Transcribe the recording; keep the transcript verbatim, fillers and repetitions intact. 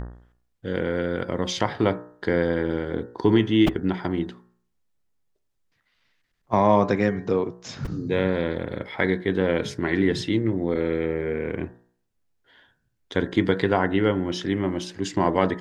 آه، أرشح لك آه، كوميدي ابن حميدو. اه، ده جامد دوت. ده حاجة كده، إسماعيل ياسين وتركيبة كده عجيبة، ممثلين ما مثلوش مع بعض